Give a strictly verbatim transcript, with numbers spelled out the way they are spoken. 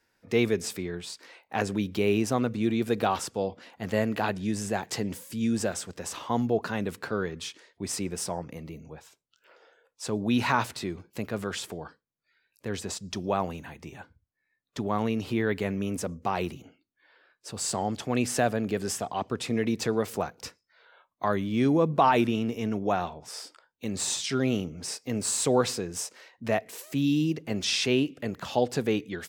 David's fears as we gaze on the beauty of the gospel, and then God uses that to infuse us with this humble kind of courage we see the psalm ending with. So we have to think of verse four. There's this dwelling idea. Dwelling here again means abiding. So Psalm twenty-seven gives us the opportunity to reflect. Are you abiding in wells, in streams, in sources that feed and shape and cultivate your